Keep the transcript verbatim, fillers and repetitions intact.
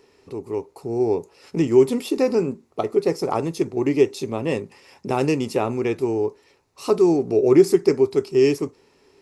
도 그렇고. 근데 요즘 시대는 마이클 잭슨 아는지 모르겠지만은 나는 이제 아무래도 하도 뭐 어렸을 때부터 계속